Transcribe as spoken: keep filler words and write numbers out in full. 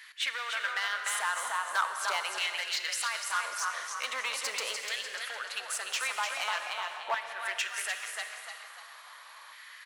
She rode on a man's saddle, notwithstanding the invention of side saddles, introduced into England in the fourteenth century by Anne, wife of Richard the Second.